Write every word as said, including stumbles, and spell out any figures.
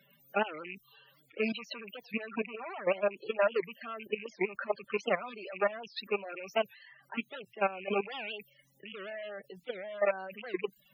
um, and it just sort of gets beyond who they are, and, you know, they become this real cult of personality around supermodels. And I think, um, in a way, there are, there are, uh, there are